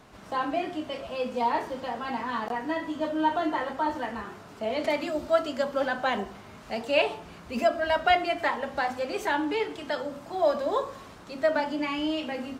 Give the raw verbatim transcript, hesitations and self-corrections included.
Sambil kita adjust dekat mana? Ha, Ratna tiga puluh lapan tak lepas Ratna. Saya tadi ukur tiga puluh lapan. Okey. tiga puluh lapan dia tak lepas. Jadi sambil kita ukur tu, kita bagi naik, bagi